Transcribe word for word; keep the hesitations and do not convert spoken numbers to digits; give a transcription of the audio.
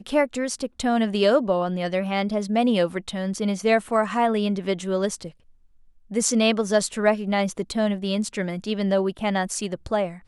The characteristic tone of the oboe, on the other hand, has many overtones and is therefore highly individualistic. This enables us to recognize the tone of the instrument even though we cannot see the player.